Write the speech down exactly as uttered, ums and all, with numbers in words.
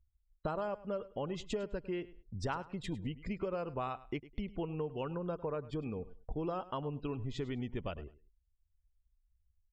তারা আপনার অনিশ্চয়তাকে যা কিছু বিক্রি করার বা একটি পণ্য বর্ণনা করার জন্য খোলা আমন্ত্রণ হিসেবে নিতে পারে।